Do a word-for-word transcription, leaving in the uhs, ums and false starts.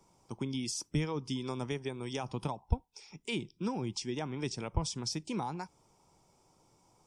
quindi spero di non avervi annoiato troppo e noi ci vediamo invece la prossima settimana